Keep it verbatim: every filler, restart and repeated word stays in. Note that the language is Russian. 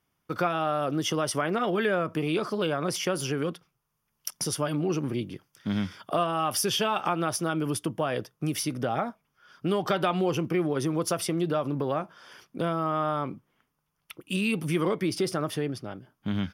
Когда началась война, Оля переехала, и она сейчас живет со своим мужем в Риге. Угу. А в США она с нами выступает не всегда, но когда можем, привозим. Вот совсем недавно была. А, и в Европе, естественно, она все время с нами. Угу.